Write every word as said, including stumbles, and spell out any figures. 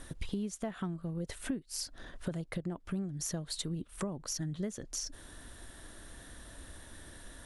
appeased their hunger with fruits, for they could not bring themselves to eat frogs and lizards.